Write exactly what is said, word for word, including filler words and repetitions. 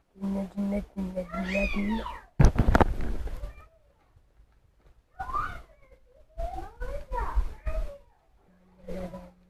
Dinle dinle dinle dinle dinle.